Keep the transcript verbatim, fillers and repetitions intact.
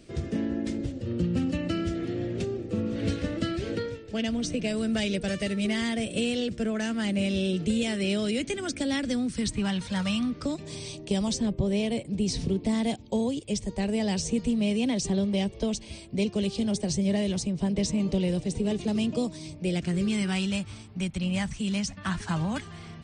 Buena música y buen baile para terminar el programa en el día de hoy. Hoy tenemos que hablar de un festival flamenco que vamos a poder disfrutar hoy, esta tarde a las siete y media en el Salón de Actos del Colegio Nuestra Señora de los Infantes en Toledo. Festival flamenco de la Academia de Baile de Trinidad Giles a favor